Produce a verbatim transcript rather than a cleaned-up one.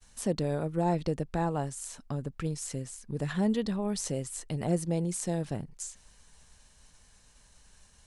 ambassador arrived at the palace of the princess with a hundred horses and as many servants.